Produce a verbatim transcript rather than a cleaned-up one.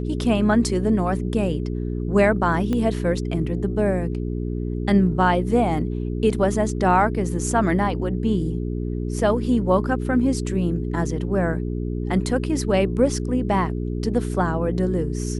he came unto the north gate, whereby he had first entered the burg. And by then it was as dark as the summer night would be. So he woke up from his dream, as it were, and took his way briskly back to the Flower de Luce.